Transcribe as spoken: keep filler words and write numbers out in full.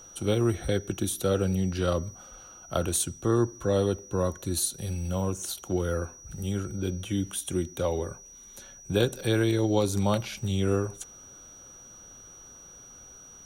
Very happy to start a new job at a superb private practice in North Square, near the Duke Street Tower. That area was much nearer